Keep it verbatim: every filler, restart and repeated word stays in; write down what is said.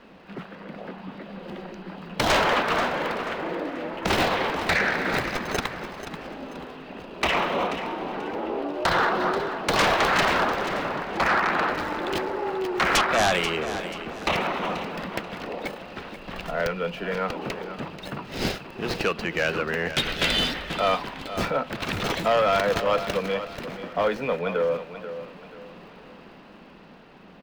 Out of here. Alright, I'm done shooting now. Just killed two guys over here. Oh. Alright, the last one's on me. Oh, he's in the window.